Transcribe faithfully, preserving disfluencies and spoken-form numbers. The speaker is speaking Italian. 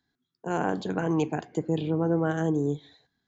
Ah, Giovanni parte per Roma domani.